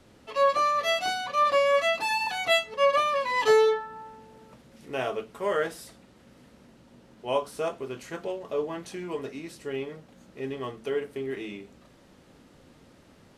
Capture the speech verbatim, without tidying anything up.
Now the chorus walks up with a triple oh one two on the E string, ending on third finger E.